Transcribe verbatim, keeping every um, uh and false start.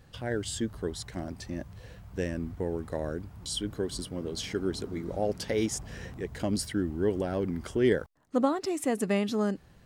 higher sucrose content than Beauregard. Sucrose is one of those sugars that we all taste. It comes through real loud and clear. Labonte says Evangeline